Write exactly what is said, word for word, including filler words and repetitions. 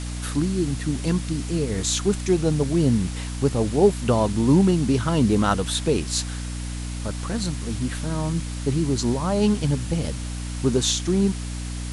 fleeing through empty air, swifter than the wind, with a wolf dog looming behind him out of space. But presently he found that he was lying in a bed with a stream